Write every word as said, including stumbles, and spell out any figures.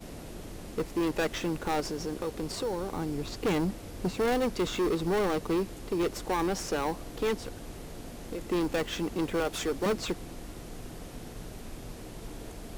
If the infection causes an open sore on your skin, the surrounding tissue is more likely to get squamous cell cancer. If the infection interrupts your blood circulation,